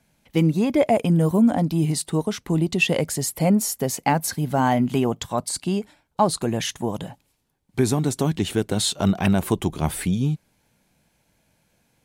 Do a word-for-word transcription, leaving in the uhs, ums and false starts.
Wenn jede Erinnerung an die historisch-politische Existenz des Erzrivalen Leo Trotzki ausgelöscht wurde. Besonders deutlich wird das an einer Fotografie,